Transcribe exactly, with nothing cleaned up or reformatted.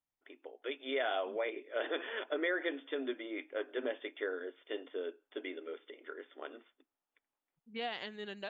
people. But yeah, white uh, Americans tend to be uh, domestic terrorists tend to to be the most dangerous ones. Yeah, and then an-